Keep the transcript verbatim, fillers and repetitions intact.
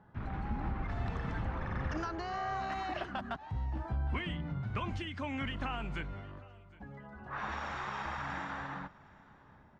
なんでーウィードンキーコングリターンズ。